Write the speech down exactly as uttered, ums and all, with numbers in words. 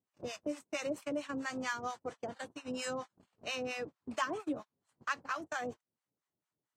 eh, seres que les han dañado, porque han recibido eh, daño a causa de